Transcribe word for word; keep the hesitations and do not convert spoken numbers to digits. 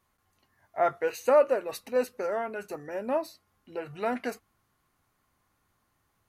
A pesar de los tres peones de menos, las blancas